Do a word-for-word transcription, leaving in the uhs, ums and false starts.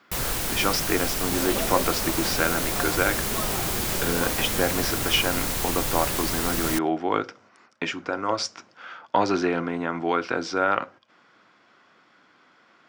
És azt éreztem, hogy ez egy fantasztikus szellemi közeg, és természetesen oda tartozni nagyon jó volt, és utána azt, az az élményem volt ezzel,